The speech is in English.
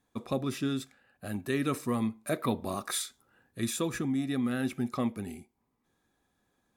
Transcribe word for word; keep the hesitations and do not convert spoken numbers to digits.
of publishers and data from EchoBox, a social media management company.